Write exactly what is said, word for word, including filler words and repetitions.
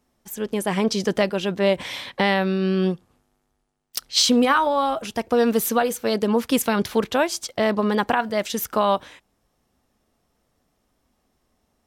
absolutnie zachęcić do tego, żeby um, śmiało, że tak powiem, wysyłali swoje demówki, swoją twórczość, bo my naprawdę wszystko